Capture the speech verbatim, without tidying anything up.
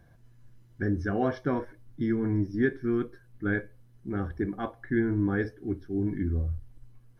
Wenn Sauerstoff ionisiert wird, bleibt nach dem Abkühlen meist Ozon über.